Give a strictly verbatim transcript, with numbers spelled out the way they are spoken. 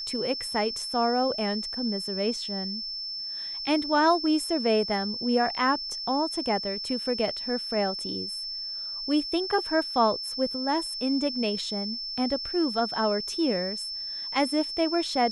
to excite sorrow and commiseration. And while we survey them, we are apt altogether to forget her frailties. We think of her faults with less indignation, and approve of our tears, as if they were shed